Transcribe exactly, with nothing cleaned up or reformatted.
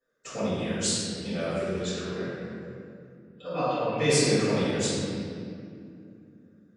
twenty years, you know, after the music career. About twenty years. Basically twenty years.